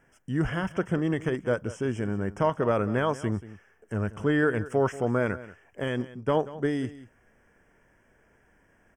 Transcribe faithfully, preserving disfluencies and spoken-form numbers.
You have to communicate that decision, and they talk about announcing in a clear and forceful manner. And don't be